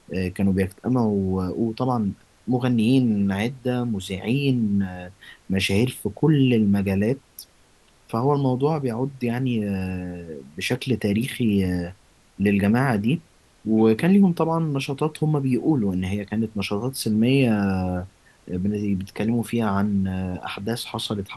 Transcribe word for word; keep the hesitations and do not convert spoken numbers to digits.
آه، كانوا بيجتمعوا، وطبعا مغنيين عدة، مذيعين آه، مشاهير في كل المجالات. فهو الموضوع بيعود يعني آه، بشكل تاريخي آه، للجماعة دي. وكان ليهم طبعا نشاطات، هم بيقولوا إن هي كانت نشاطات سلمية، آه، بن- بيتكلموا فيها عن آه، أحداث حصلت